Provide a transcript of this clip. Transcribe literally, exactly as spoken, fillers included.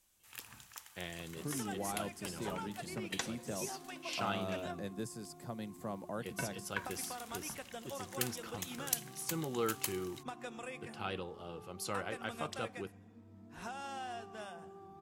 And it's pretty wild to see. I'll read you some of the details. Shiny, uh, and this is coming from Architect. It's, it's like this. this it's, it brings comfort, similar to the title of. I'm sorry, I, I fucked up with